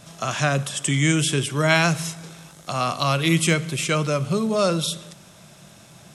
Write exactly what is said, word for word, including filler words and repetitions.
uh, had to use his wrath uh, on Egypt to show them who was